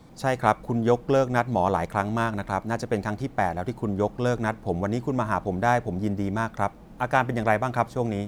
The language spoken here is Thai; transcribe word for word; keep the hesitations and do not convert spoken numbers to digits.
ใช่ครับคุณยกเลิกนัดหมอหลายครั้งมากนะครับน่าจะเป็นครั้งที่แปดแล้วที่คุณยกเลิกนัดผมวันนี้คุณมาหาผมได้ผมยินดีมากครับอาการเป็นอย่างไรบ้างครับช่วงนี้